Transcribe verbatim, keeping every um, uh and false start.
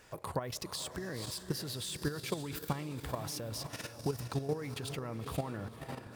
a Christ experience. This is a spiritual refining process with glory just around the corner.